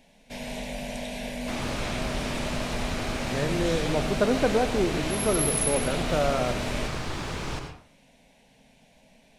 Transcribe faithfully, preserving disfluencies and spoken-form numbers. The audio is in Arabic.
لان المفروض، طب انت دلوقتي بالنسبه للاقساط، يعني انت